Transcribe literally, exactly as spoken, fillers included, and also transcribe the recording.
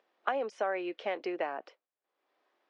I am sorry you can't do that.